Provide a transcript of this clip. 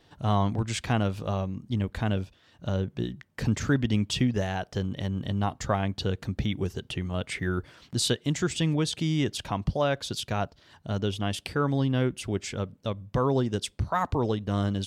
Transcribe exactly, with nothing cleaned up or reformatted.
Um, we're just kind of, um, you know, kind of uh, contributing to that and, and, and not trying to compete with it too much here. This is an interesting whiskey. It's complex. It's got uh, those nice caramelly notes, which a, a burley that's properly done is